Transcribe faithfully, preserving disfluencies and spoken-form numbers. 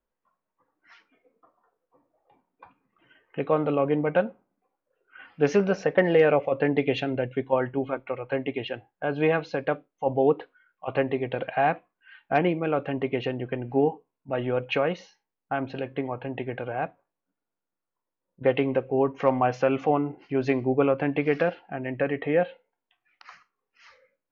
Click on the login button. This is the second layer of authentication that we call two-factor authentication. As we have set up for both Authenticator app and email authentication, you can go by your choice. I am selecting Authenticator app, getting the code from my cell phone using Google Authenticator and enter it here.